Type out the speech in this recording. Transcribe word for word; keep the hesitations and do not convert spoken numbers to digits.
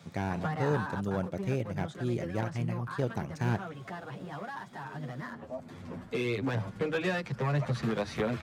การเพิ่มจำนวนประเทศนะครับที่อนุญาตให้นักท่องเที่ยวต่างชาติ Eh, bueno, en realidad hay que tomar en consideración